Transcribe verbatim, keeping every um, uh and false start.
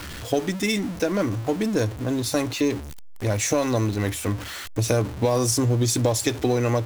hobi değil demem. Hobi de hani sanki ya şu anlamda demek istiyorum. Mesela bazısının hobisi basketbol oynamak,